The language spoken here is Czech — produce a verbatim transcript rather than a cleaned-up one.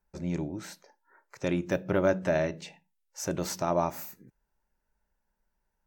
růst, který teprve teď se dostává v